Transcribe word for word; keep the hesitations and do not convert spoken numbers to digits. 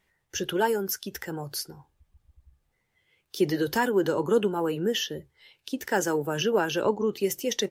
przytulając Kitkę mocno. Kiedy dotarły do ogrodu małej myszy, Kitka zauważyła, że ogród jest jeszcze